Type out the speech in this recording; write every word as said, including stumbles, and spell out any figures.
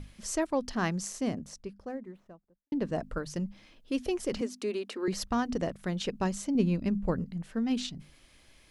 several times since declared yourself the friend of that person, he thinks it his duty to respond to that friendship by sending you important information.